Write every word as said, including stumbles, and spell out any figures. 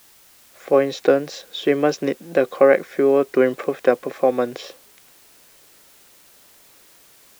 for instance swimmers need the correct fuel to improve their performance